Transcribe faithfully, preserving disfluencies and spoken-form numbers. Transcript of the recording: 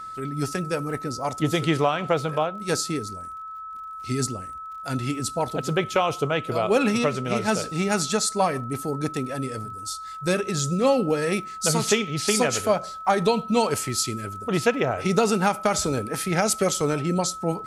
Really, you think the Americans are... You think he's lying, President Biden? Uh, yes, he is lying. He is lying. And he is part of... That's a big charge to make about uh, well, he, the President of the United he has, States. He has just lied before getting any evidence. There is no way... No, such, he's seen, he's seen evidence. I don't know if he's seen evidence. Well, he said he has. He doesn't have personnel. If he has personnel, he must pro